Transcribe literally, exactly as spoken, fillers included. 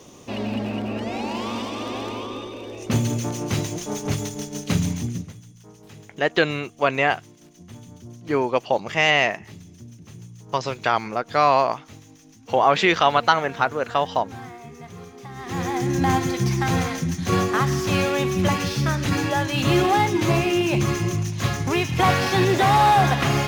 และจนวันเนี้ยอยู่กับผมแค่ความทรงจำแล้วก็ผมเอาชื่อเขามาตั้งเป็นพาสเวิร์ดเข้าคอม